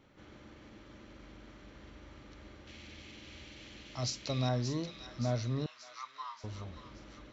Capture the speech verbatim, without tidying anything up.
останови нажми на паузу